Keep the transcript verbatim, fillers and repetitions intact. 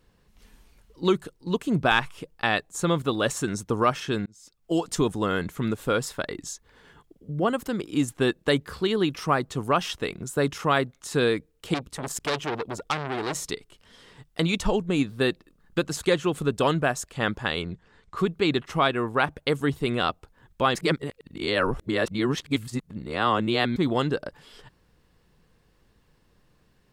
Luke, looking back at some of the lessons the Russians ought to have learned from the first phase, one of them is that they clearly tried to rush things. They tried to keep to a schedule that was unrealistic. And you told me that, that the schedule for the Donbass campaign could be to try to wrap everything up by... Yeah, yeah, we wonder...